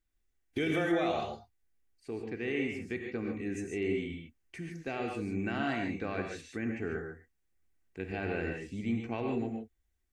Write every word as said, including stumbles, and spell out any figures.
Doing very well. So today's victim is a two thousand nine Dodge Sprinter that had a heating problem.